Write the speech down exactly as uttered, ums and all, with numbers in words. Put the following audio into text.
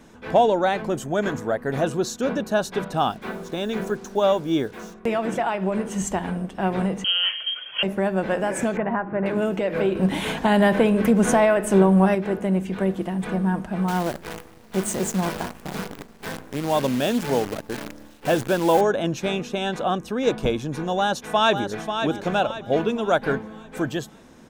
Paula Radcliffe's women's record has withstood the test of time, standing for twelve years. Obviously, I want it to stand. I want it to stay forever, but that's not going to happen. It will get beaten. And I think people say, oh, it's a long way, but then if you break it down to the amount per mile, it's, it's not that far. Meanwhile, the men's world record has been lowered and changed hands on three occasions in the last five years, with Kimetto holding the record for just